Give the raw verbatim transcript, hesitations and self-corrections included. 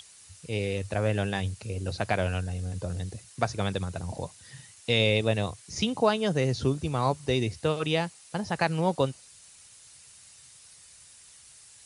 eh, a través del online, que lo sacaron online eventualmente. Básicamente mataron el juego. Eh, bueno, cinco años desde su última update de historia, van a sacar nuevo contenido